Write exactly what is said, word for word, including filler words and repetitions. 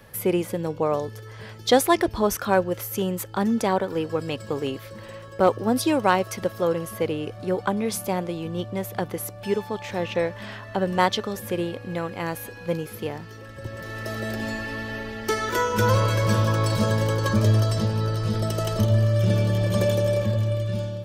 cities in the world. Just like a postcard with scenes undoubtedly were make-believe. But once you arrive to the floating city, you'll understand the uniqueness of this beautiful treasure of a magical city known as Venetia.